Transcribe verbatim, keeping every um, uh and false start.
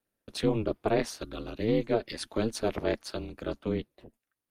L'informaziun da pressa dalla Rega es quel servezzan gratuit.